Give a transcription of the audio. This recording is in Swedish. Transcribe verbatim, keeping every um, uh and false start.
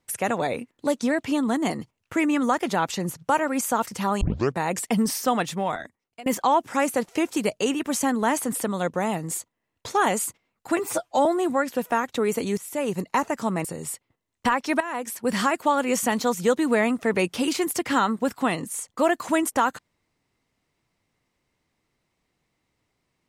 Getaway, like European linen, premium luggage options, buttery soft Italian bags, and so much more. And is all priced at fifty to eighty percent less than similar brands. Plus, Quince only works with factories that use safe and ethical methods. Pack your bags with high-quality essentials you'll be wearing for vacations to come with Quince. Go to quince dot com.